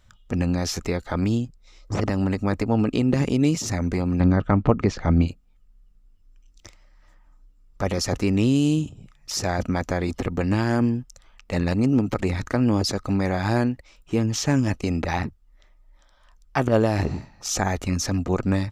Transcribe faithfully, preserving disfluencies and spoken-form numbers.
pendengar setia kami sedang menikmati momen indah ini sambil mendengarkan podcast kami. Pada saat ini, saat matahari terbenam dan langit memperlihatkan nuansa kemerahan yang sangat indah, adalah saat yang sempurna